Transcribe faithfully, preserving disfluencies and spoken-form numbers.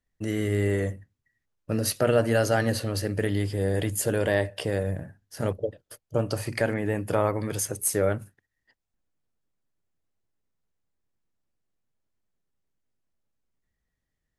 Quindi quando si parla di lasagne sono sempre lì che rizzo le orecchie, sono pr- pronto a ficcarmi dentro la conversazione.